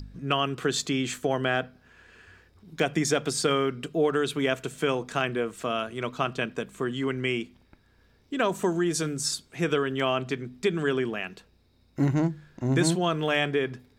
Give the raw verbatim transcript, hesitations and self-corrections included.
non-prestige format. Got these episode orders we have to fill, kind of, uh, you know, content that for you and me, you know, for reasons hither and yon, didn't didn't really land. Mm-hmm. Mm-hmm. This one landed